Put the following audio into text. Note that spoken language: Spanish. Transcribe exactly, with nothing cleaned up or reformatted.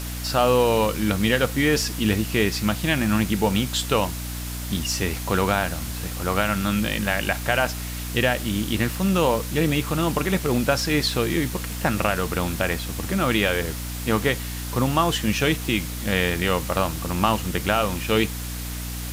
Los miré a los pibes y les dije, ¿se imaginan en un equipo mixto? Y se descolocaron, se descolocaron ¿no? en la, las caras. Era, y, y en el fondo, y alguien me dijo, no, ¿por qué les preguntás eso? Y digo, ¿y por qué es tan raro preguntar eso? ¿Por qué no habría de...? Digo, ¿qué? Con un mouse y un joystick, eh, digo, perdón, con un mouse, un teclado, un joystick,